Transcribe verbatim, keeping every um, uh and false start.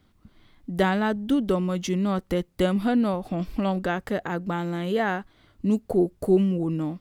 Da la do dɔmedzoe nɔ tetem henɔ xɔxlɔ̃m gake agbalẽ ya nu ko kom wònɔ.